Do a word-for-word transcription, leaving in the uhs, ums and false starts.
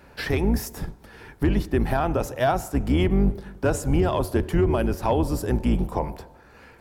schenkst, will ich dem Herrn das Erste geben, das mir aus der Tür meines Hauses entgegenkommt.